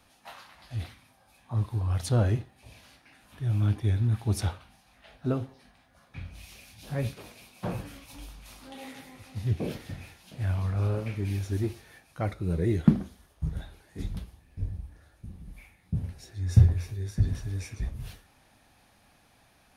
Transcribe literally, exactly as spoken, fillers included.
अर्को घर छ है त्यहाँ माथि हेर्न को छ हेलो हाई यहाँबाट यसरी काठको घर है यो यसरी यसरी यसरी यसरी यसरी